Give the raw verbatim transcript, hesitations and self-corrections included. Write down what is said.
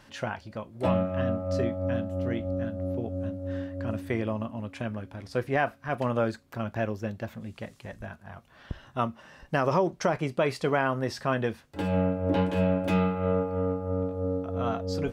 track. You got one and two and three and four and kind of feel on a, on a tremolo pedal. So if you have have one of those kind of pedals, then definitely get get that out. Um, now the whole track is based around this kind of uh, sort of